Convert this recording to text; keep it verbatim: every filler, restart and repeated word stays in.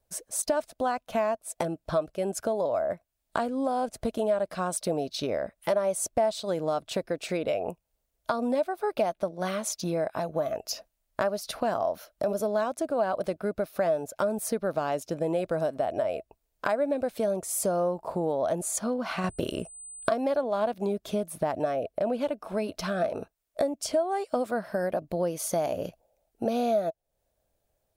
stuffed black cats, and pumpkins galore. I loved picking out a costume each year, and I especially loved trick-or-treating. I'll never forget the last year I went. I was twelve and was allowed to go out with a group of friends unsupervised in the neighborhood that night. I remember feeling so cool and so happy. I met a lot of new kids that night, and we had a great time. Until I overheard a boy say, "Man,